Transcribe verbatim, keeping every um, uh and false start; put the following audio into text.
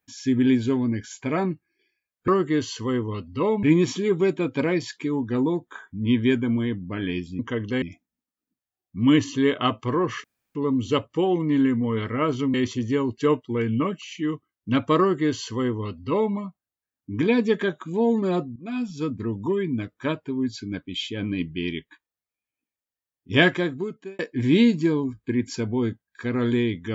цивилизованных стран пороги своего дома принесли в этот райский уголок неведомые болезни. Когда мысли о прошлом заполнили мой разум, я сидел теплой ночью на пороге своего дома, глядя, как волны одна за другой накатываются на песчаный берег. Я как будто видел пред собой королей